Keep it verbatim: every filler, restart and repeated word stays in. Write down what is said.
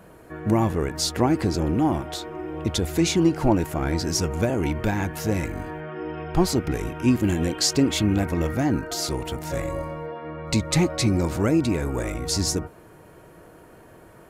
Whether it's strikers or not, it officially qualifies as a very bad thing. Possibly even an extinction level event sort of thing. Detecting of radio waves is the